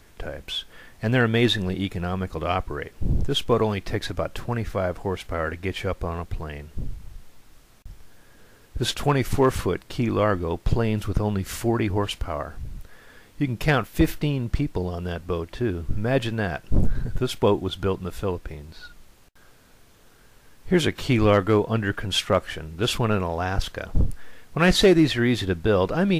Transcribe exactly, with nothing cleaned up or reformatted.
types, and they're amazingly economical to operate. This boat only takes about twenty-five horsepower to get you up on a plane. This twenty-four foot Key Largo planes with only forty horsepower. You can count fifteen people on that boat too. Imagine that. This boat was built in the Philippines. Here's a Key Largo under construction, this one in Alaska. When I say these are easy to build, I mean